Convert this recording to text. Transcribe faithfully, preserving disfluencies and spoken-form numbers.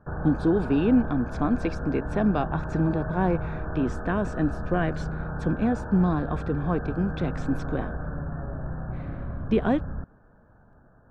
Und so wehen am zwanzigsten Dezember achtzehnhundertdrei die Stars and Stripes zum ersten Mal auf dem heutigen Jackson Square. Die alten